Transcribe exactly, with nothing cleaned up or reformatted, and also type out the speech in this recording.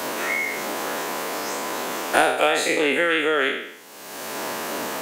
Uh, basically very, very